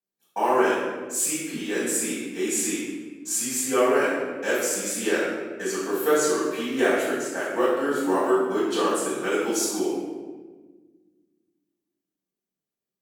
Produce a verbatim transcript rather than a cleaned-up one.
R N, C P N C, A C, C C R N, F C C N, is a professor of pediatrics at Rutgers Robert Wood Johnson Medical School.